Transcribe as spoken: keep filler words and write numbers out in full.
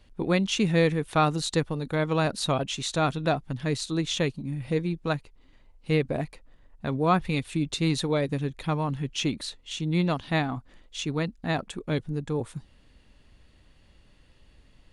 But when she heard her father's step on the gravel outside, she started up, and hastily shaking her heavy black hair back, and wiping a few tears away that had come on her cheeks, she knew not how, she went out to open the door for